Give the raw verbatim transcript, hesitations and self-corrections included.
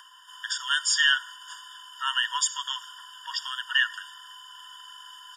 Ekscelencije, dame i gospodo, poštovani prijatelji.